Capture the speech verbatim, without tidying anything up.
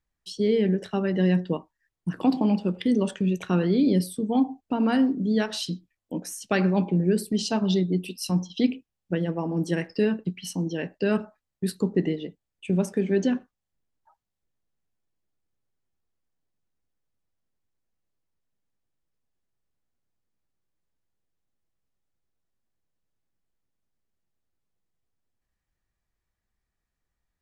le travail derrière toi. Par contre, en entreprise, lorsque j'ai travaillé, il y a souvent pas mal d'hierarchie. Donc, si par exemple, je suis chargée d'études scientifiques, il va y avoir mon directeur et puis son directeur jusqu'au P D G. Tu vois ce que je veux dire?